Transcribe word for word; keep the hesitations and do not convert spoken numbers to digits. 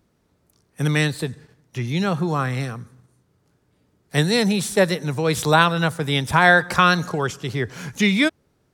And the man said, do you know who I am? And then he said it in a voice loud enough for the entire concourse to hear. Do you